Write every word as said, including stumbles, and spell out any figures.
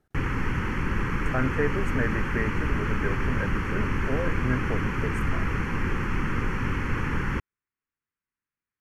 Timetables may be created with a built-in editor or an imported text file.